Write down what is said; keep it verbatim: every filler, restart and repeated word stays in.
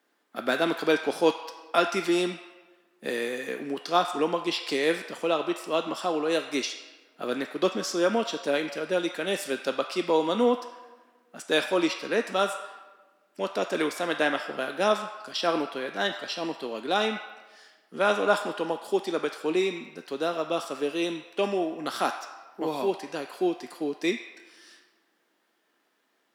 הבן אדם מקבל כוחות על טבעיים, הוא מוטרף, הוא לא מרגיש כאב, אתה יכול להרביץ לו עד מחר, הוא לא ירגיש. אבל נקודות מסוימות, שאתה, אם אתה יודע להיכנס ואתה בקיא באומנות, אז אתה יכול להשתלט, ואז כמו תתלי, הוא שם ידיים מאחורי הגב, קשרנו אותו ידיים, קשרנו אותו רגליים, ואז הולכנו אותו, קחו אותי לבית חולים, תודה רבה חברים, פתאום הוא נחת, קחו אותי, די, קחו אותי, קחו אותי.